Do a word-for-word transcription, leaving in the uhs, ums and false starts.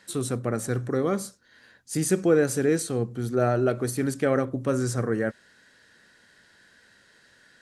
O sea, para hacer pruebas, sí se puede hacer eso. Pues la, la cuestión es que ahora ocupas desarrollar